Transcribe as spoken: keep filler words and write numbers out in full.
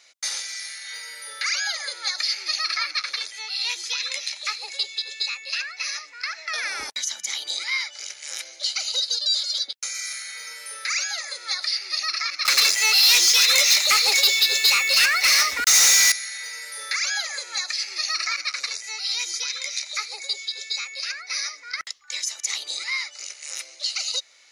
They're so tiny. They're so tiny.